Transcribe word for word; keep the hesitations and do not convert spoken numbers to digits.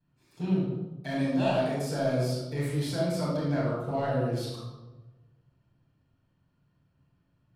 Hmm. And in that, it says if you send something that requires